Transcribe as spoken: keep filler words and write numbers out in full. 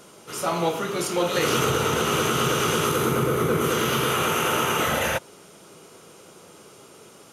Some more frequency modulation.